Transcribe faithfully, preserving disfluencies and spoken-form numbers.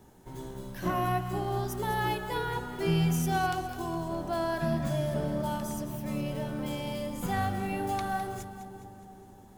Carpools might not be so cool, but a little loss of freedom is everyone's.